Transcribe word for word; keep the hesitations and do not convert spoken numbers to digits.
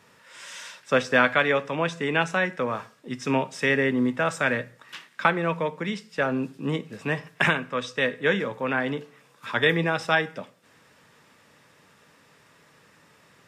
そして明かりを灯していなさいとは、いつも聖霊に満たされ、神の子クリスチャンにですねとして良い行いに励みなさいと